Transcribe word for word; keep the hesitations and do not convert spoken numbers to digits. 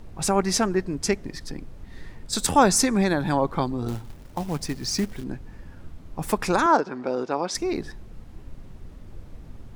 Og så var det sådan lidt en teknisk ting. Så tror jeg simpelthen, at han var kommet over til disciplene og forklarede dem, hvad der var sket.